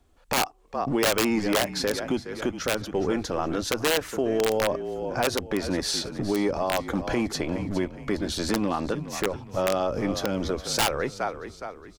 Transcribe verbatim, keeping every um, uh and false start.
But, but we have easy access, good good transport into London. So therefore, as a business, we are competing with businesses in London, sure. uh, in terms of salary. salary, salary.